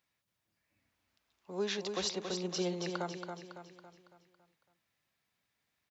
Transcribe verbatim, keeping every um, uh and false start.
выжить после понедельника